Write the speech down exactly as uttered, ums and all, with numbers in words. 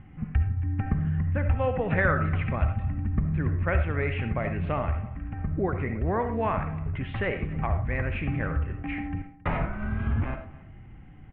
The Global Heritage Fund, through Preservation by Design, working worldwide to save our vanishing heritage.